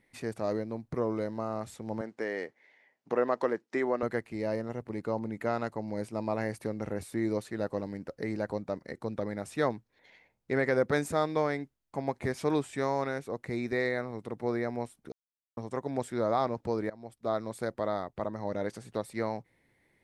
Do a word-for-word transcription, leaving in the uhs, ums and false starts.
se estaba viendo un problema sumamente, un problema colectivo, ¿no? Que aquí hay en la República Dominicana, como es la mala gestión de residuos y la, colomita- y la contam- eh, contaminación. Y me quedé pensando en como qué soluciones o qué ideas nosotros podríamos, nosotros como ciudadanos podríamos dar, no sé, para, para mejorar esta situación.